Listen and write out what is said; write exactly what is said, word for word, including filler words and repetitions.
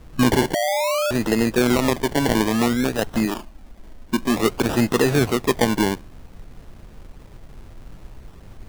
simplemente lo noto como algo muy negativo. Y pues es un proceso que también